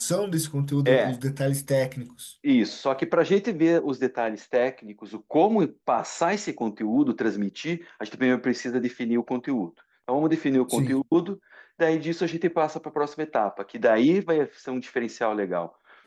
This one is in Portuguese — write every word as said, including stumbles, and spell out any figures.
São desse conteúdo, os É, detalhes técnicos. isso. Só que para a gente ver os detalhes técnicos, o como passar esse conteúdo, transmitir, a gente primeiro precisa definir o conteúdo. Então vamos definir o Sim. conteúdo, daí disso a gente passa para a próxima etapa, que daí vai ser um diferencial legal.